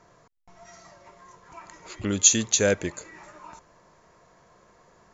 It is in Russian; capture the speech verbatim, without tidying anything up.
включи чапик